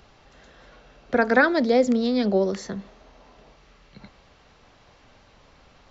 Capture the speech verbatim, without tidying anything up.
программа для изменения голоса